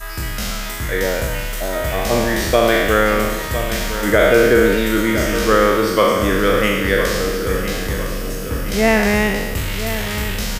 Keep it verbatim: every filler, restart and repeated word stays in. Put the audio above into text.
I got uh, Hungry Stomach, bro. We got W W E releases, bro. This is about to be a real hangry episode. Yeah, man. Yeah, man.